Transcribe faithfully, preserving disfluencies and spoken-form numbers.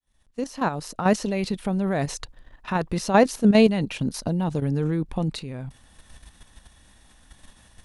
This house, isolated from the rest, had besides the main entrance another in the Rue Pontier.